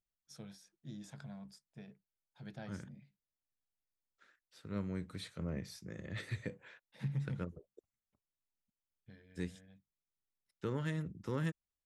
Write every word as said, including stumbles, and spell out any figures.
そうです。いい魚を釣って食べたいではい。すね。それはもう行くしかないですね。魚、へぜひ。え。どの辺、どの辺